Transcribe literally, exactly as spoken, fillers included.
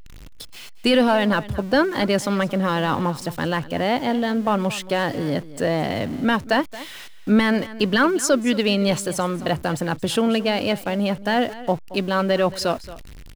Det du hör i den här podden är det som man kan höra om man får träffa en läkare eller en barnmorska i ett eh, möte. Men ibland så bjuder vi in gäster som berättar om sina personliga erfarenheter och ibland är det också